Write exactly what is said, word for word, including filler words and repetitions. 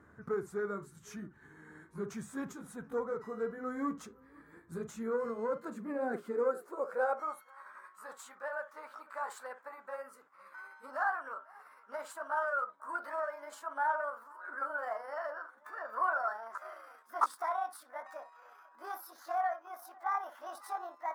pet sedam, znači, znači sjećam se toga kod je bilo juče. Znači ono, otačbina, herojstvo, hrabrost, znači bela tehnika, šleper i benzin. I naravno, nešto malo kudro i nešto malo luve, volo. Znači šta reći, brate, bio si heroj, bio si pravi hrišćanin, brate.